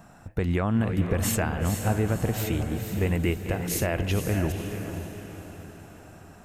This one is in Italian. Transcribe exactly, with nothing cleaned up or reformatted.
Pellion di Persano aveva tre figli, Benedetta, Sergio e Lu.